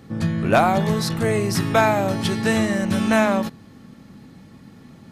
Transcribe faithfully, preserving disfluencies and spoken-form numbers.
Well, I was crazy about you then and now.